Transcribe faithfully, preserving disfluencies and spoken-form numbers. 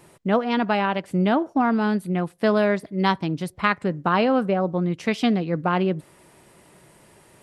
No antibiotics, no hormones, no fillers, nothing. Just packed with bioavailable nutrition that your body absorbs.